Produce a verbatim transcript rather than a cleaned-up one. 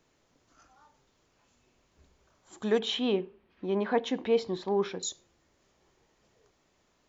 включи я не хочу песню слушать